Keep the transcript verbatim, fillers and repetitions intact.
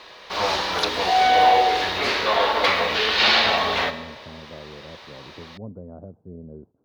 Kind of value it up, yeah, because one thing I have seen is